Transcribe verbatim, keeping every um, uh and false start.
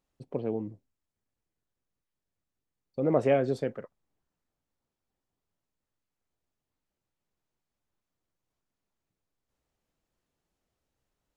Es por segundo. Son demasiadas, yo sé, pero